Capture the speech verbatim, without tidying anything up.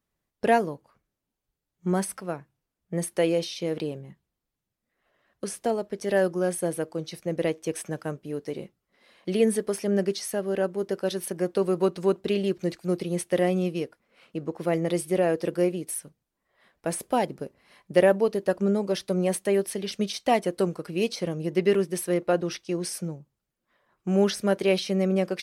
Пролог. Москва. Настоящее время. Устало потираю глаза, закончив набирать текст на компьютере. Линзы после многочасовой работы, кажется, готовы вот-вот прилипнуть к внутренней стороне век и буквально раздирают роговицу. Поспать бы. До работы так много, что мне остается лишь мечтать о том, как вечером я доберусь до своей подушки и усну. Муж, смотрящий на меня как